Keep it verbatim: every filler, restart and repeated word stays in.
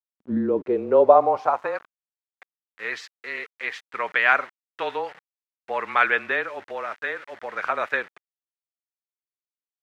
lo que no vamos a hacer es eh, estropear todo por mal vender o por hacer o por dejar de hacer.